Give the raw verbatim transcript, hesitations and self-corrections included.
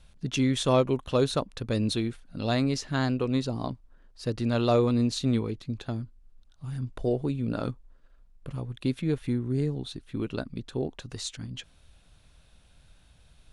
The Jew sidled close up to Ben-Zoof, and laying his hand on his arm, said in a low and insinuating tone, "I am poor, you know, but I would give you a few reals if you would let me talk to this stranger."